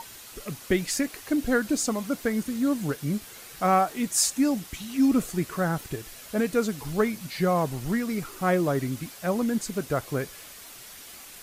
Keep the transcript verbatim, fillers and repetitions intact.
basic compared to some of the things that you have written, uh, it's still beautifully crafted. And it does a great job really highlighting the elements of a ducklet